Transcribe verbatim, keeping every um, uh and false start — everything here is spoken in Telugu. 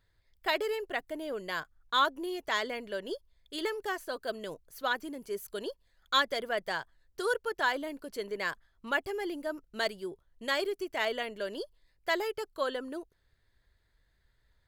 కడరెం ప్రక్కనే ఉన్న ఆగ్నేయ థాయ్లాండ్లోని ఇలంకాశోకంను స్వాధీనం చేసుకుని, ఆ తర్వాత తూర్పు థాయ్లాండ్కు చెందిన మఠమలింగం మరియు నైరుతి థాయ్లాండ్లోని తలైటక్కోలమ్ను.